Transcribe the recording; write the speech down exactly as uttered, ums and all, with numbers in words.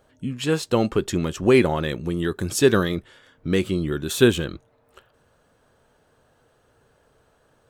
You just don't put too much weight on it when you're considering making your decision.